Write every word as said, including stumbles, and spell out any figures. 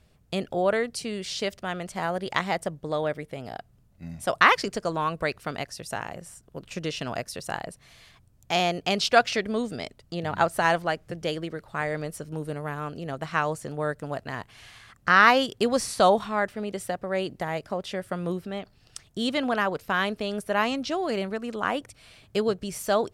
in order to shift my mentality, I had to blow everything up. Mm. So I actually took a long break from exercise, well, traditional exercise, and and structured movement, you know, mm. outside of like the daily requirements of moving around, you know, the house and work and whatnot. I it was so hard for me to separate diet culture from movement. Even when I would find things that I enjoyed and really liked, it would be so